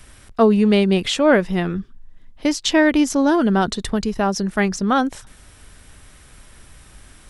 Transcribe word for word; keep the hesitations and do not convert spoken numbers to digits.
Oh, you may make sure of him. His charities alone amount to twenty thousand francs a month.